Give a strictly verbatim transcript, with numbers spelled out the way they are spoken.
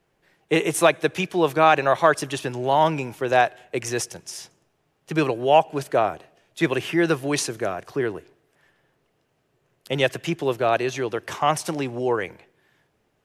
It's like the people of God in our hearts have just been longing for that existence, to be able to walk with God, to be able to hear the voice of God clearly. And yet the people of God, Israel, they're constantly warring